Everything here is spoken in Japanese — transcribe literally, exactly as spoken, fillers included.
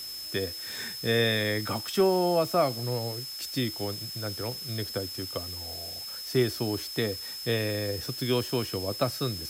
て、えー、学長はさこのきっちりこうなんていうのネクタイっていうかあの清掃して、えー、卒業証書を渡すんです